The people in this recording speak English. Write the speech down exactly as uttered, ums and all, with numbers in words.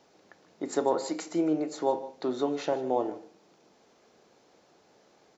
It's about sixty minutes' Walk to Zhongshan Mall